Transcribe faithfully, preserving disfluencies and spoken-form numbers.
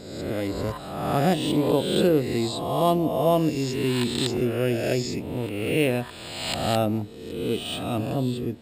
I actually observed these. One, one is the is the very basic model here, um, which um, comes with